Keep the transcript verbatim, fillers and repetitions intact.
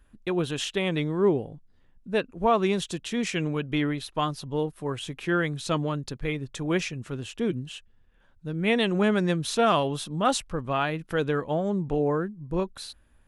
it was a standing rule that while the institution would be responsible for securing someone to pay the tuition for the students, the men and women themselves must provide for their own board, books,